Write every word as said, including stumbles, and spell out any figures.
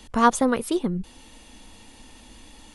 Perhaps I might see him.